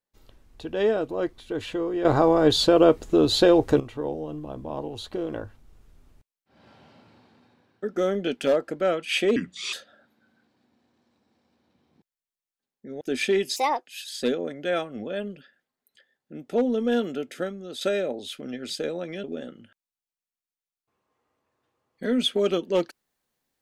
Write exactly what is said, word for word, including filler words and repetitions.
Today I'd like to show you how I set up the sail control in my model schooner. We're going to talk about sheets. You want the sheets up, sailing downwind, and pull them in to trim the sails when you're sailing in wind. Here's what it looks like.